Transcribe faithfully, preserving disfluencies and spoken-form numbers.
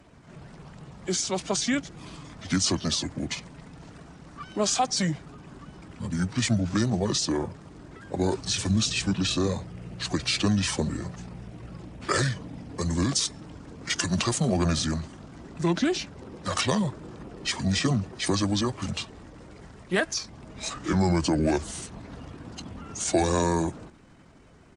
Ist was passiert? Mir geht's halt nicht so gut. Was hat sie? Na, die üblichen Probleme, weißt du ja. Aber sie vermisst dich wirklich sehr. Spricht ständig von dir. Ey, wenn du willst, ich könnte ein Treffen organisieren. Wirklich? Ja klar. Ich bring dich hin. Ich weiß ja, wo sie abhängt. Jetzt? Immer mit der Ruhe. Vorher